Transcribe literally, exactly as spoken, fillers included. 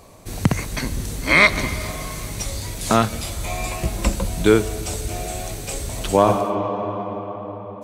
Un, deux, trois...